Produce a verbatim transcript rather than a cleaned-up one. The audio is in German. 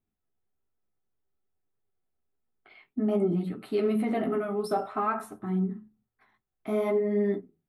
Männlich, okay. Mir fällt dann immer nur Rosa Parks ein. Ähm,